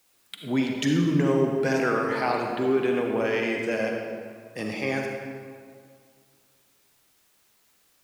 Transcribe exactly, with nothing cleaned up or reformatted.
we do know better how to do it in a way that enhances